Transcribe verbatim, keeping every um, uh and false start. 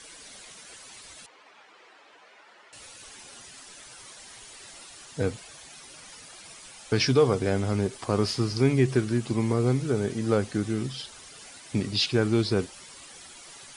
Ya, ve şu da var yani hani parasızlığın getirdiği durumlardan biri hani illa görüyoruz. Hani ilişkilerde özel.